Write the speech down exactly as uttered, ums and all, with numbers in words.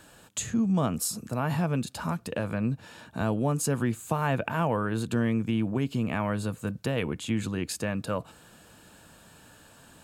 two months that I haven't talked to Evan uh, once every five hours during the waking hours of the day, which usually extend till